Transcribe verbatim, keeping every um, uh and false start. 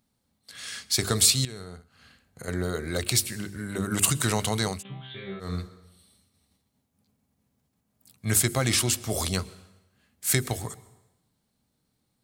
C'est comme si euh, le, la question, le, le truc que j'entendais en dessous, c'est euh, ne fais pas les choses pour rien. Fais pour